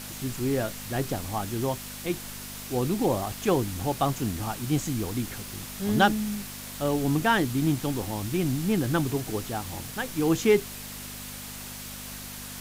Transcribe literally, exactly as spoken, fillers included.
实质主义来讲的话，就是说，哎，我如果救你或帮助你的话，一定是有利可图。嗯、那呃，我们刚才林林总总哈念念了那么多国家哈，那有些